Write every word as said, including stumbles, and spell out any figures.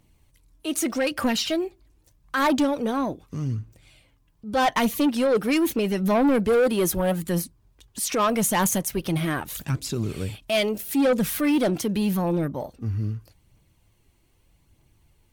It's a great question. I don't know. Mm. But I think you'll agree with me that vulnerability is one of the strongest assets we can have. Absolutely. And feel the freedom to be vulnerable. Mm-hmm.